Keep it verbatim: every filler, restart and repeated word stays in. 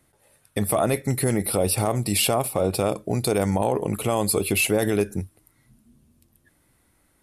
Im Vereinigten Königreich haben die Schafhalter unter der Maul- und Klauenseuche schwer gelitten.